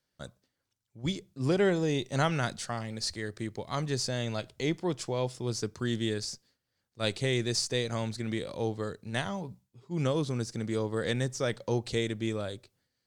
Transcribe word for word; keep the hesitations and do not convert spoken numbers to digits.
We literally, and I'm not trying to scare people. I'm just saying, like, April twelfth was the previous, like, hey, this stay-at-home is going to be over. Now, who knows when it's going to be over? And it's, like, okay to be, like,